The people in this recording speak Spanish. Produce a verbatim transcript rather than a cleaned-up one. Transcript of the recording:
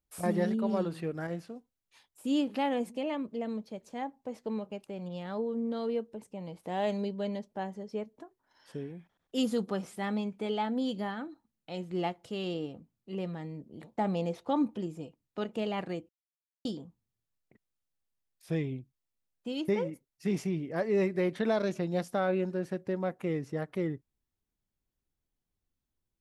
Vaya como Sí, alusión a eso. sí, claro, es que la, la muchacha pues como que tenía un novio pues que no estaba en muy buenos pasos, ¿cierto? Sí. Y supuestamente la amiga es la que le man- también es cómplice, porque la red... ¿Sí Sí, ¿Sí viste? sí, sí, sí. Ah, y De, de hecho, en la reseña estaba viendo ese tema que decía que